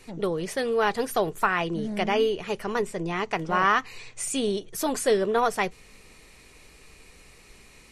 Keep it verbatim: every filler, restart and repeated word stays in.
โดยซึ่งว่าทั้งสองฝ่ายนี่ก็ได้ให้คำมั่นสัญญากันว่าสิส่งเสริมเนาะใส่